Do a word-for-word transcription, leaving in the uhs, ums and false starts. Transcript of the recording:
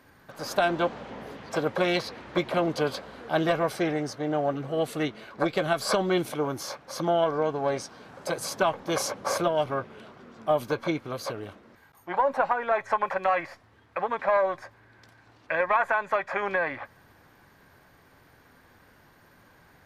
To stand up to the plate, be counted, and let our feelings be known, and hopefully we can have some influence, small or otherwise, to stop this slaughter of the people of Syria. We want to highlight someone tonight, a woman called uh, Razan Zaitouneh.